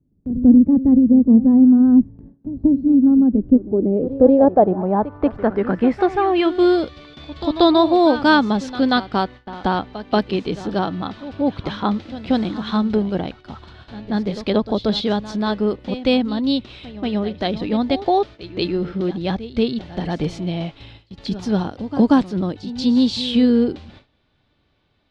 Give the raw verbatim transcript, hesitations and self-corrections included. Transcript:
一人語りでございます。私今まで結構ね、一人語りもやってきたというか、ゲストさんを呼ぶことの方がまあ少なかったわけですが、まあ、多くて半去年が半分ぐらいかなんですけど、今年はつなぐをテーマに、まあ、呼びたい人呼んでこうっていう風にやっていったらですね、実はごがつのいち、に週